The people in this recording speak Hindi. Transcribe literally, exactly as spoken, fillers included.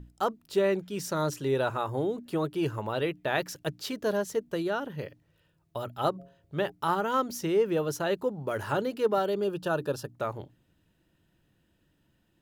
अब चैन की सांस ले रहा हूँ क्योंकि हमारे टैक्स अच्छी तरह से तैयार हैं और अब मैं आराम से व्यवसाय को बढ़ाने के बारे में विचार कर सकता हूँ।